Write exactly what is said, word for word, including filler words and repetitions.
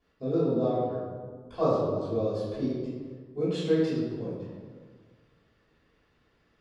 The little doctor, puzzled as well as piqued, went straight to the point.